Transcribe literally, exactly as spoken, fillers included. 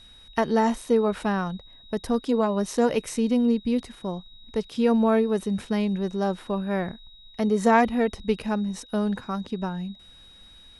At last they were found, but Tokiwa was so exceedingly beautiful that Kiyomori was inflamed with love for her, and desired her to become his own concubine.